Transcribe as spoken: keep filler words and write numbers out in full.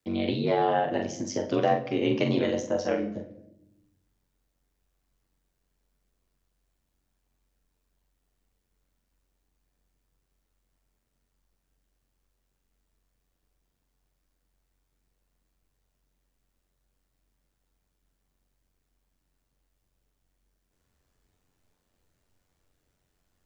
Ingeniería, la licenciatura, ¿qué- ¿en qué nivel estás ahorita?